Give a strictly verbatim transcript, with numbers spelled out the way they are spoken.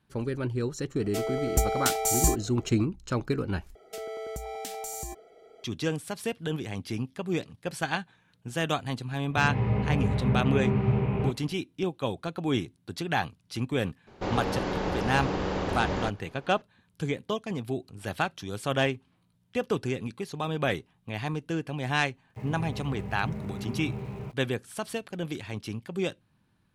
Phóng viên Văn Hiếu sẽ chuyển đến quý vị và các bạn những nội dung chính trong kết luận này. Chủ trương sắp xếp đơn vị hành chính cấp huyện, cấp xã giai đoạn hai nghìn không trăm hai mươi ba đến hai nghìn không trăm ba mươi, Bộ Chính trị yêu cầu các cấp ủy, tổ chức đảng, chính quyền, Mặt trận Tổ quốc Việt Nam và đoàn thể các cấp thực hiện tốt các nhiệm vụ, giải pháp chủ yếu sau đây. Tiếp tục thực hiện nghị quyết số ba mươi bảy ngày hai mươi tư tháng mười hai năm hai nghìn không trăm mười tám của Bộ Chính trị về việc sắp xếp các đơn vị hành chính cấp huyện.